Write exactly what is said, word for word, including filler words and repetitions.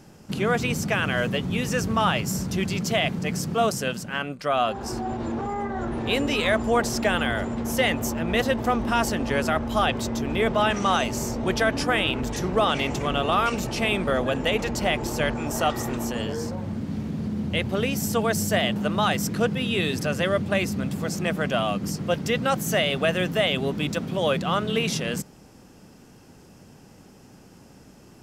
Security scanner that uses mice to detect explosives and drugs. In the airport scanner, scents emitted from passengers are piped to nearby mice, which are trained to run into an alarmed chamber when they detect certain substances. A police source said the mice could be used as a replacement for sniffer dogs, but did not say whether they will be deployed on leashes